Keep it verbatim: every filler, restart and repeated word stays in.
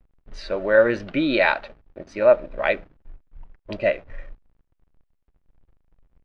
So where is B at? It's the eleventh, right? Okay.